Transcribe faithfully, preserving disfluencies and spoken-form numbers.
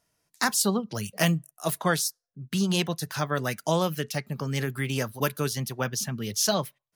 Absolutely. And of course, being able to cover like all of the technical nitty-gritty of what goes into WebAssembly itself